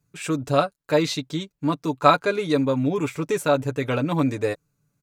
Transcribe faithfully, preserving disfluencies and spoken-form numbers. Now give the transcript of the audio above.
ಶುದ್ಧ, ಕೈಶಿಕಿ ಮತ್ತು ಕಾಕಲಿ ಎಂಬ ಮೂರು ಶ್ರುತಿ ಸಾಧ್ಯತೆಗಳನ್ನು ಹೊಂದಿದೆ.